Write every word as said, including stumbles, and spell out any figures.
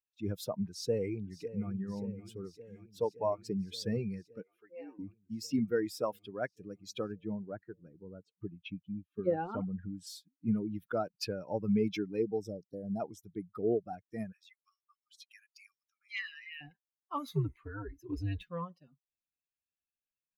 you have something to say and you're getting on your own sort of soapbox and you're saying it. But for you, you seem very self-directed, like you started your own record label. That's pretty cheeky for yeah. someone who's, you know, you've got uh, all the major labels out there, and that was the big goal back then, as you well know, was to get a deal with the major. Yeah, yeah. I was from the prairies. It wasn't in Toronto.